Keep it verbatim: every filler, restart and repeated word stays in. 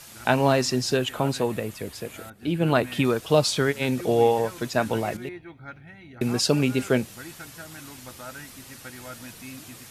analyzing Search Console data, et cetera. Even like keyword clustering, or for example, like in there's so many different